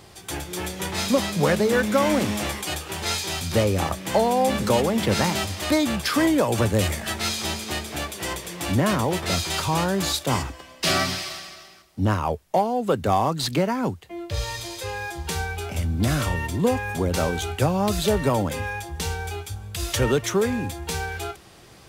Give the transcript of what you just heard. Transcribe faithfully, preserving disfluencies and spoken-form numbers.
Look where they are going. They are all going to that big tree over there. Now the cars stop. Now all the dogs get out. And now look where those dogs are going. To the tree.